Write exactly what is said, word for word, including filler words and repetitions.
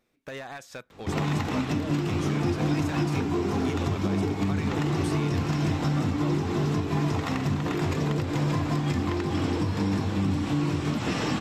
Ässät osallistuvat muunkin syömisen lisäksi ilmataisteluharjoituksiin matan kautta.